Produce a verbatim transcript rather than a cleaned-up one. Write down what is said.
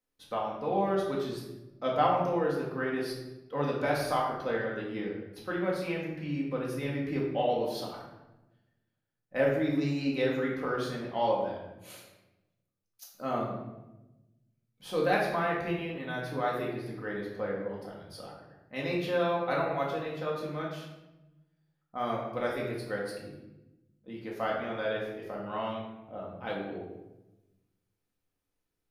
Ballon d'Ors, which is a Ballon d'Or is the greatest or the best soccer player of the year. It's pretty much the M V P, but it's the M V P of all of soccer. Every league, every person, all of that. Um, so that's my opinion, and that's who I think is the greatest player of all time in soccer. N H L, I don't watch N H L too much, um, but I think it's Gretzky. You can fight me on that if, if I'm wrong. Um, I will